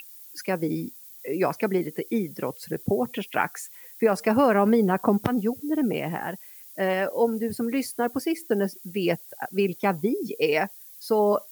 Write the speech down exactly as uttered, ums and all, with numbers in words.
ska vi, jag ska bli lite idrottsreporter strax. För jag ska höra om mina kompanjoner är med här. Eh, om du som lyssnar på sistone vet vilka vi är, så